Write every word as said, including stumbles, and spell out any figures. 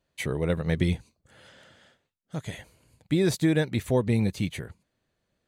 or whatever it may be. Okay. Be the student before being the teacher.